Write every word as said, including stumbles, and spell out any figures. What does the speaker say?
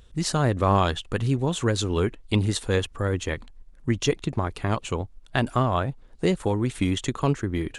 This I advised, but he was resolute in his first project, rejected my counsel, and I, therefore, refused to contribute.